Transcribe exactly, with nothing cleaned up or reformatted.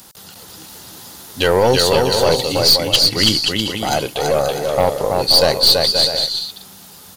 There are also quite easy to read, provided they are properly sexed.